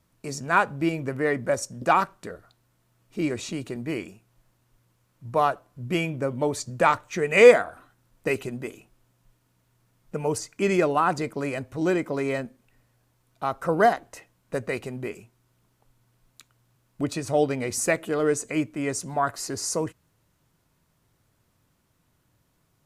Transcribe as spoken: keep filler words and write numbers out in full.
is not being the very best doctor he or she can be, but being the most doctrinaire they can be, the most ideologically and politically and uh, correct that they can be, which is holding a secularist, atheist, Marxist, social